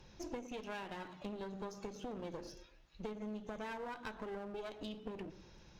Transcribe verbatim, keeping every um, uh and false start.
Especie rara en los bosques húmedos, desde Nicaragua a Colombia y Perú.